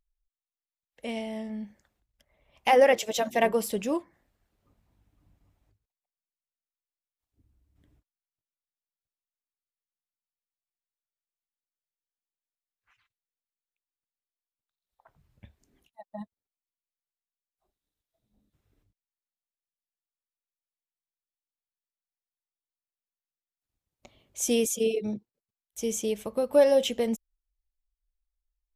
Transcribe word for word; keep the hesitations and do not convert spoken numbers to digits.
E, e allora ci facciamo Ferragosto giù? Eh beh. Sì, sì, sì, sì, fa- que- quello ci penso.